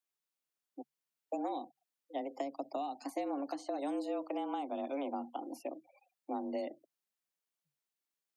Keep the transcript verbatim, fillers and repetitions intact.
僕のやりたいことは、火星も昔はよんじゅうおくねんまえぐらい海があったんですよ。なんで、